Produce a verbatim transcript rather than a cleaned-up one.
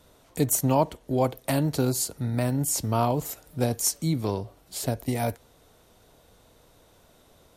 "It's not what enters men's mouths that's evil," said the alchemist.